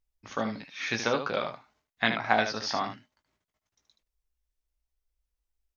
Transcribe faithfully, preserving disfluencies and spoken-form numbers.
from Shizuoka and has a son.